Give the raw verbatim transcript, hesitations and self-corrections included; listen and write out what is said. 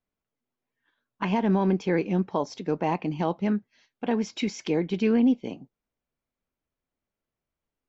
I had a momentary impulse to go back and help him, but I was too scared to do anything.